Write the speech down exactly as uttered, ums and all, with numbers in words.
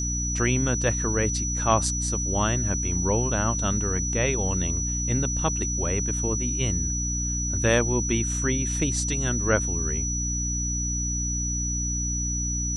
Dreamer-decorated casks of wine had been rolled out under a gay awning in the public way before the inn, and there will be free feasting and revelry.